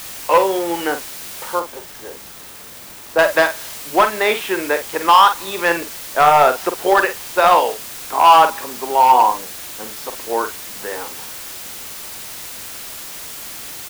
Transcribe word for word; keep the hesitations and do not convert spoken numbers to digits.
own purposes. That, that one nation that cannot even uh, support itself, God comes along and supports them.